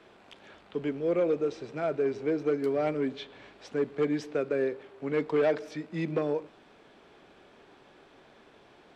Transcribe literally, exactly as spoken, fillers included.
To bi moralo da se zna da je Zvezdan Jovanović snajperista, da je u nekoj akciji imao